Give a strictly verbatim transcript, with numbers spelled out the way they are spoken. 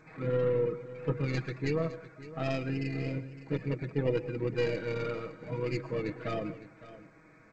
to sam očekivao, ali ko sam očekivao da će da bude ovoliko ovih kao